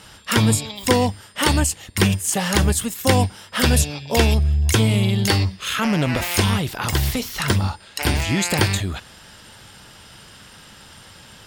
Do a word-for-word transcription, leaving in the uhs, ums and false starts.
Hammers, four hammers, pizza hammers with four hammers all day long. Hammer number five, our fifth hammer. We've used our two